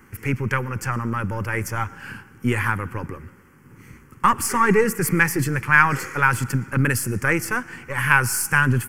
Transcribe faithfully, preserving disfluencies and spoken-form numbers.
If people don't want to turn on mobile data, you have a problem. Upside is this message in the cloud allows you to administer the data. It has standard